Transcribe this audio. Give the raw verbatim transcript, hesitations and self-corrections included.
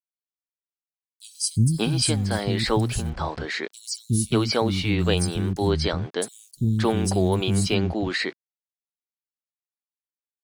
您现在收听到的是由肖旭为您播讲的中国民间故事。